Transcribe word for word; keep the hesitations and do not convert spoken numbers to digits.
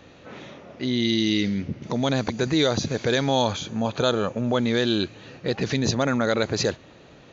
y con buenas expectativas. Esperemos mostrar un buen nivel este fin de semana en una carrera especial.